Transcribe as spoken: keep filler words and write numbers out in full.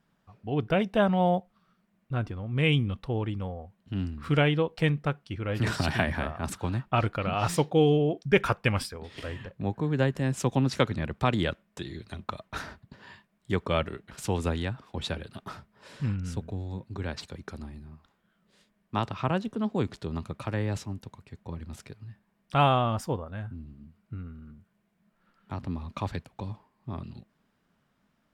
僕大体あのなんていうのメインの通りのフライド、うん、ケンタッキーフライドチキンがあるからあそこで買ってましたよ大体。僕大体そこの近くにあるパリアっていうなんかよくある惣菜屋おしゃれな、うん、そこぐらいしか行かないな。まああと原宿の方行くとなんかカレー屋さんとか結構ありますけどね。ああそうだね、うんうん、あとまあカフェとかあの